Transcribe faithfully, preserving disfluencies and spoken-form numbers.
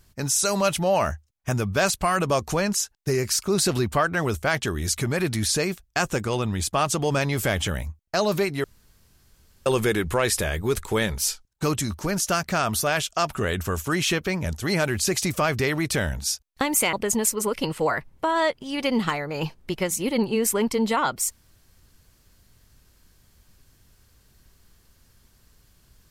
and so much more. And the best part about Quince, they exclusively partner with factories committed to safe, ethical, and responsible manufacturing. Elevate your elevated price tag with Quince. Go to quince.com slash upgrade for free shipping and three sixty-five day returns. I'm Sam. Business was looking for, but you didn't hire me because you didn't use LinkedIn Jobs.